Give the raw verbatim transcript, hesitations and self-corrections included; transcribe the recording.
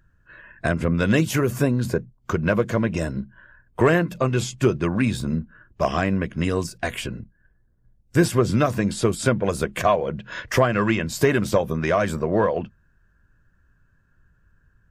And from the nature of things that could never come again, Grant understood the reason behind McNeil's action. This was nothing so simple as a coward trying to reinstate himself in the eyes of the world.